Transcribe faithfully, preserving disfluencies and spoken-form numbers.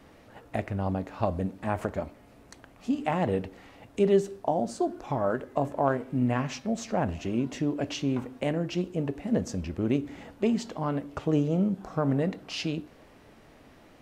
economic hub in Africa. He added, "It is also part of our national strategy to achieve energy independence in Djibouti based on clean, permanent, cheap